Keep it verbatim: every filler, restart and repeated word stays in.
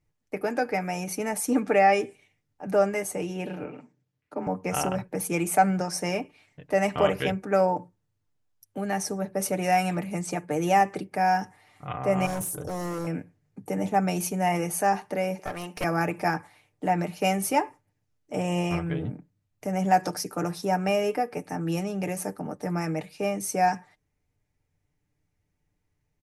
Te cuento que en medicina siempre hay donde seguir como que Ah, subespecializándose. Tenés, por ah, ok. ejemplo, una subespecialidad en emergencia pediátrica, Ah, tenés, ok. eh, tenés la medicina de desastres también que abarca la emergencia, Ok. em, tenés la toxicología médica que también ingresa como tema de emergencia.